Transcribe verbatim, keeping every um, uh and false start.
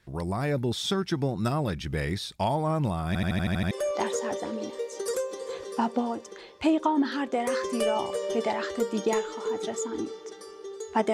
reliable, searchable knowledge base, all online. در سرزمین است و باد پیغام هر درختی را به درخت دیگر خواهد رسانید.